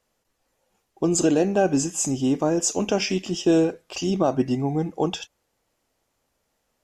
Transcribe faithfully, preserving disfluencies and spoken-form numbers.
Unsere Länder besitzen jeweils unterschiedliche Klimabedingungen und